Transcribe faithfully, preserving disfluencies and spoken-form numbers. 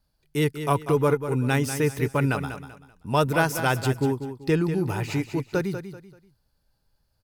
एक अक्टोबर उन्नाइस सय त्रिपन्नमा मद्रास राज्यको तेलुगु भाषी उत्तरी